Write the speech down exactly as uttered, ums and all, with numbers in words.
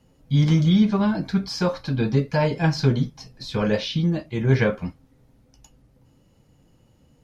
Il y livre toutes sortes de détails insolites sur la Chine et le Japon.